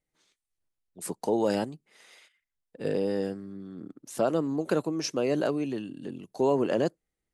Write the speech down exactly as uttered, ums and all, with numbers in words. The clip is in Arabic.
وفي القوة يعني. أم، فأنا ممكن أكون مش ميال قوي لل- للقوة والآلات.